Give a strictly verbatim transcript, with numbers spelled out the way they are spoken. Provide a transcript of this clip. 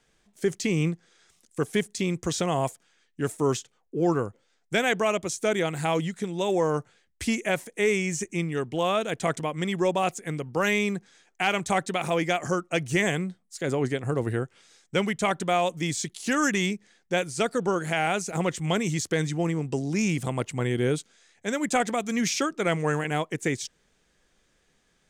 fifteen for fifteen percent off your first order. Then I brought up a study on how you can lower P F As in your blood. I talked about mini robots and the brain. Adam talked about how he got hurt again. This guy's always getting hurt over here. Then we talked about the security that Zuckerberg has, how much money he spends. You won't even believe how much money it is. And then we talked about the new shirt that I'm wearing right now. It's a